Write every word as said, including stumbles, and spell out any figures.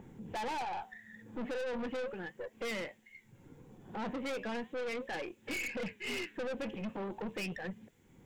たら、それが面白くなっちゃって、私ガラスやりたいその時に方向転換した。